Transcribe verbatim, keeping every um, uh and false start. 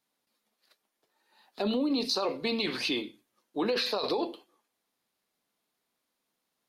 Am win yettrebbin ibki, ulac taduṭ.